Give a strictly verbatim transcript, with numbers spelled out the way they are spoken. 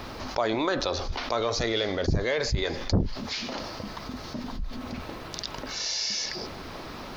Hay un método para conseguir la inversa, que es el siguiente.